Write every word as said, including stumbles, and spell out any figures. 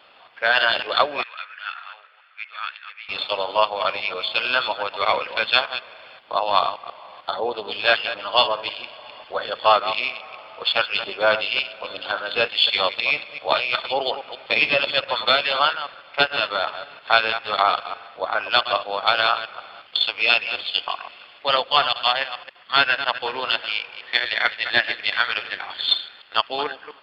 كان يعود أبناءه بدعاء النبي صلى الله عليه وسلم وهو دعاء الفزع، وهو أعوذ بالله من غضبه وعقابه وشر عباده ومن همزات الشياطين وأن يحضرون. فإذا لم يكن بالغا كتب هذا الدعاء وعلقه على صبيانه الصغار. ولو قال قائل: ماذا تقولون في فعل عبد الله بن عمرو بن العاص؟ نقول: